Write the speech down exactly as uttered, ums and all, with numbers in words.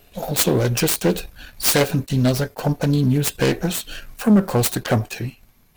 also registered seventeen other company newspapers from across the country.